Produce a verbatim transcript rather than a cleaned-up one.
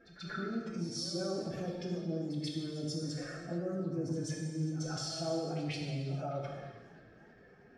To create these well-effective learning experiences, a learning business needs a solid understanding of